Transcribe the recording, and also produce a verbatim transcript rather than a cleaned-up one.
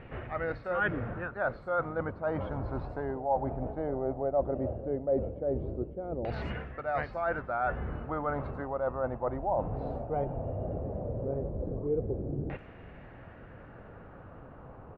I mean, there's certain, yeah. Yeah, certain limitations as to what we can do. We're not going to be doing major changes to the channels, but outside right. of that, we're willing to do whatever anybody wants. Great. Great. This is beautiful.